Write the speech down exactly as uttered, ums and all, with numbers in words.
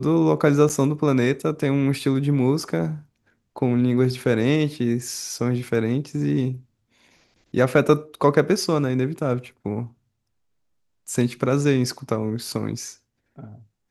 localização do planeta tem um estilo de música com línguas diferentes, sons diferentes e, e afeta qualquer pessoa, né? Inevitável, tipo, sente prazer em escutar os sons.